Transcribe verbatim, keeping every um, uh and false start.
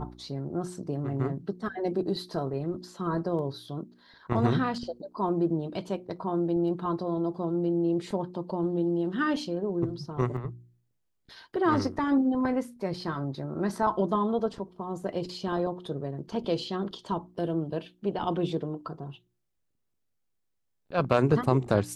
yapayım, nasıl diyeyim, Hı hı. hani bir tane bir üst alayım, sade olsun. Hı Onu hı. her şeyle kombinleyeyim. Etekle kombinleyeyim, pantolonla kombinleyeyim, şortla kombinleyeyim. Her şeyle uyum Hı sağlayayım. hı. Birazcık Hımm. daha minimalist yaşamcıyım. Mesela odamda da çok fazla eşya yoktur benim. Tek eşyam kitaplarımdır. Bir de abajurum, o kadar. Ya ben de Sen? tam tersi.